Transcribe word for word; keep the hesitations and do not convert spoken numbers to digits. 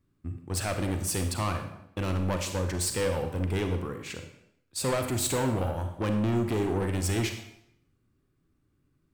was happening at the same time, and on a much larger scale than gay liberation. So after Stonewall, when new gay organizations